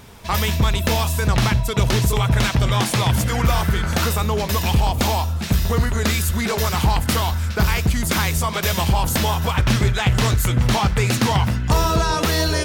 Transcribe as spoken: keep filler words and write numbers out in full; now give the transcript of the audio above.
I make money fast, then I'm back to the hood so I can have the last laugh. Still laughing, cause I know I'm not a half heart. When we release, we don't want a half chart. The I Q's high, some of them are half smart, but I do it like Ronson, hard days graph. All I really